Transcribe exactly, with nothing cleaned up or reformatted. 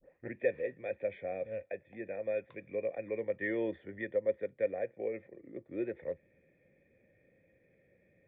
mit der Weltmeisterschaft, ja. als wir damals mit Lotto, an Lothar Matthäus, wenn wir damals der, der Leitwolf und über Franz